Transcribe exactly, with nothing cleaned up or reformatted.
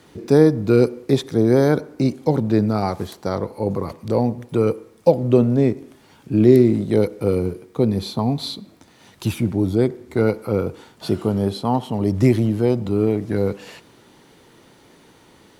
de escribir y ordenar esta obra, donc de ordonner les euh, connaissances, qui supposait que euh, ces connaissances, on les dérivait de... Euh,